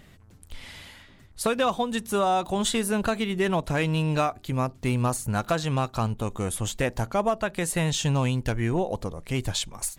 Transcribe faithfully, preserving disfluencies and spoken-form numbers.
それでは本日は今シーズン限りでの退任が決まっています中島監督、そして高畠選手のインタビューをお届けいたします。